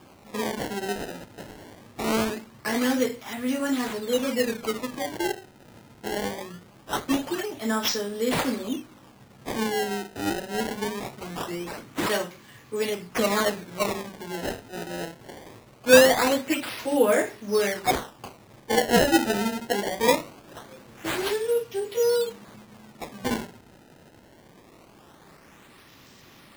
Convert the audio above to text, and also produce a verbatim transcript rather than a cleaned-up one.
um, I know that everyone has a little bit of difficulty um, speaking and also listening to uh, listening pronunciation. So we're going to dive right into this. But I would pick four words that begin with the letter